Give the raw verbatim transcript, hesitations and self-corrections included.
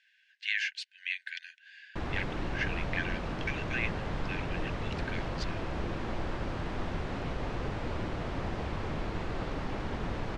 Tiež spomienka na Jarku Schelingera, ale aj zároveň odkaz.